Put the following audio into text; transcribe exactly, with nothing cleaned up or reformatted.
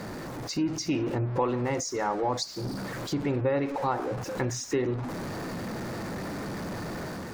T T and Polynesia watched him, keeping very quiet and still.